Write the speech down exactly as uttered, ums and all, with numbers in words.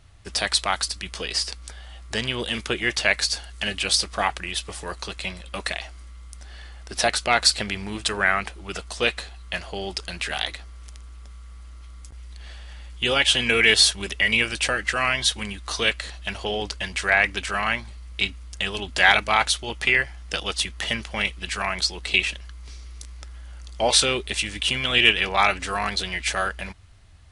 the text box to be placed. Then you will input your text and adjust the properties before clicking OK. The text box can be moved around with a click and hold and drag. You'll actually notice with any of the chart drawings, when you click and hold and drag the drawing, a, a little data box will appear that lets you pinpoint the drawing's location. Also, if you've accumulated a lot of drawings on your chart and